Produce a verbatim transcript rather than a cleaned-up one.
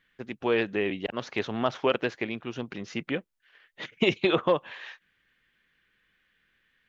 ese tipo de, de villanos que son más fuertes que él incluso en principio. Y digo,